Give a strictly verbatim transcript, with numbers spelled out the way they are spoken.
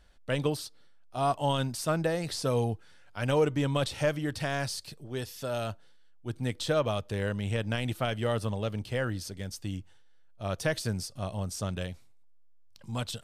Bengals uh, on Sunday. So I know it'll be a much heavier task with uh, with Nick Chubb out there. I mean, he had ninety-five yards on eleven carries against the uh, Texans uh, on Sunday. Much